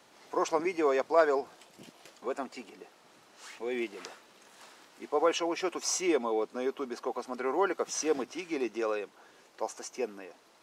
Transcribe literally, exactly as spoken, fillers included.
В прошлом видео я плавил в этом тигеле. Вы видели. И по большому счету все мы вот на ютубе, сколько смотрю роликов, все мы тигели делаем толстостенные.